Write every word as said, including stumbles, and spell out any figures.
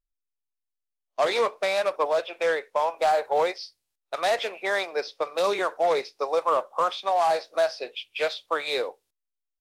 Are you a fan of the legendary phone guy voice? Imagine hearing this familiar voice deliver a personalized message just for you.